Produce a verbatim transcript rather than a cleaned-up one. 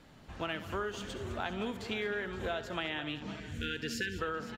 When I first, I moved here in, uh, to Miami, uh, December